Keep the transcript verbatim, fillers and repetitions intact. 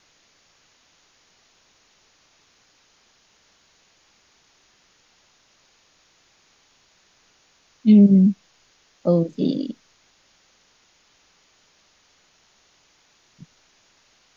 Ừ. Ừ thì